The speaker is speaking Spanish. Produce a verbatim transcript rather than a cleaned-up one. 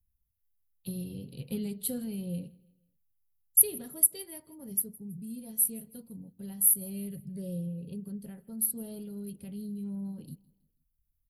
Eh, el hecho de, sí, bajo esta idea como de sucumbir a cierto como placer, de encontrar consuelo y cariño